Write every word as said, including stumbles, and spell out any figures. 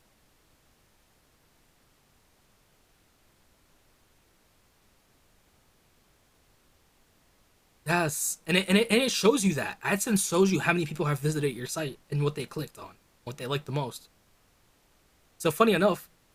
Yes, and it, and it and it shows you that AdSense shows you how many people have visited your site and what they clicked on, what they liked the most. So funny enough,